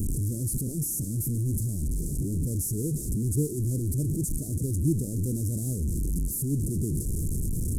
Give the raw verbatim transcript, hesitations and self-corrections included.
غوث کریں صاف نہیں تھا. اوپر سے مجھے ادھر ادھر کچھ کاکروچ بھی دوڑتے نظر آئے. Food Currituck